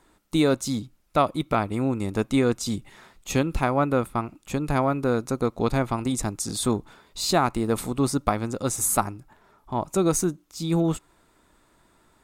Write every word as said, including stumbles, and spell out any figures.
第二季到一百零五年的第二季，全台湾的房全台湾的这个国泰房地产指数下跌的幅度是 百分之二十三、哦、这个是几乎